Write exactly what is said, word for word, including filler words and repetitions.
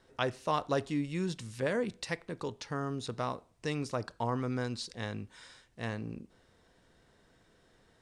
I thought, like, you used very technical terms about things like armaments and and